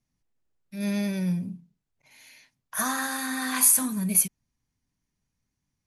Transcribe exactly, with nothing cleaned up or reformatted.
うん。ああ、そうなんですよ。